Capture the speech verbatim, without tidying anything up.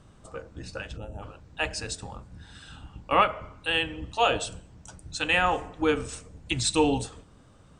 but at this stage I don't have access to one. All right, and close. So now we've installed